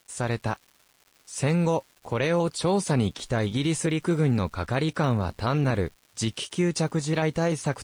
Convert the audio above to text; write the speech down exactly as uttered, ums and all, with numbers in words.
された。戦後、これを調査に来たイギリス陸軍の係官は単なる、磁気吸着地雷対策